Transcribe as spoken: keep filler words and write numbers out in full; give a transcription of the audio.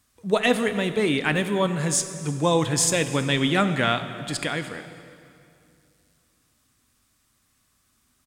Whatever it may be, and everyone has, the world has said when they were younger, just get over it.